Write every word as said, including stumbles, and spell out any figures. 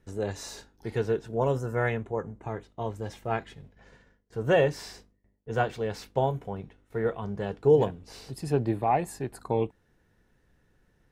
is this, because it's one of the very important parts of this faction. So this is actually a spawn point for your undead golems. Yeah. This is a device, it's called